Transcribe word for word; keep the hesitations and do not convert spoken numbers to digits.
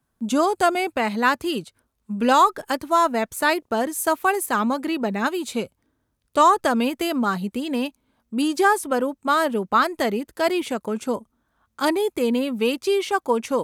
જો તમે પહેલાથી જ બ્લોગ અથવા વેબસાઇટ પર સફળ સામગ્રી બનાવી છે, તો તમે તે માહિતીને બીજા સ્વરૂપમાં રૂપાંતરિત કરી શકો છો અને તેને વેચી શકો છો.